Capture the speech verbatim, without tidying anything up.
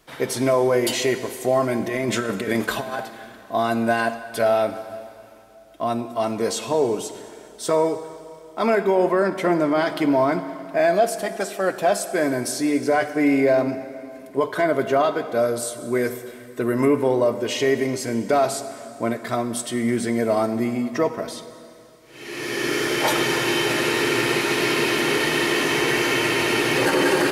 It's in no way, shape, or form in danger of getting caught on that, uh, on, on this hose. So I'm going to go over and turn the vacuum on, and let's take this for a test spin and see exactly um, what kind of a job it does with the removal of the shavings and dust when it comes to using it on the drill press.